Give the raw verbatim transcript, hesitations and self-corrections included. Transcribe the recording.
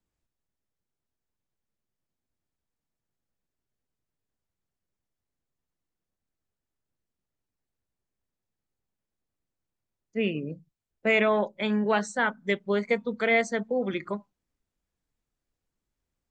Sí, pero en WhatsApp, después que tú crees ese público,